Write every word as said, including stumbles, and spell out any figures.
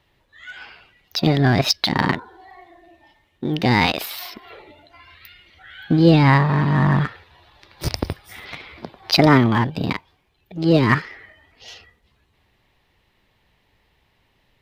चलो start guys. या छलांग मार दिया। या